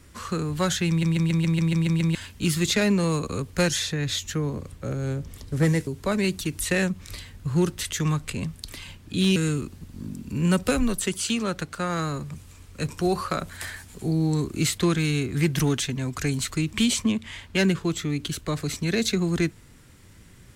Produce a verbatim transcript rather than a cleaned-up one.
Ваше ім'я. І, звичайно, перше, що е, виникло в пам'яті, це гурт «Чумаки». І, е, напевно, це ціла така епоха у історії відродження української пісні. Я не хочу якісь пафосні речі говорити.